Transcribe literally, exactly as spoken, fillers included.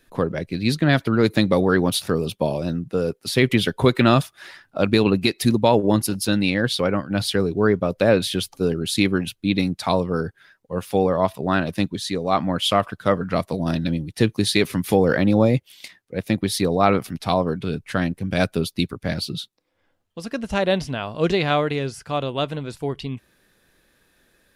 quarterback. He's going to have to really think about where he wants to throw this ball. And the, the safeties are quick enough uh, to be able to get to the ball once it's in the air. So I don't necessarily worry about that. It's just the receivers beating Tolliver or Fuller off the line. I think we see a lot more softer coverage off the line. I mean, we typically see it from Fuller anyway, but I think we see a lot of it from Tolliver to try and combat those deeper passes. Let's look at the tight ends now. O J Howard, he has caught eleven of his fourteen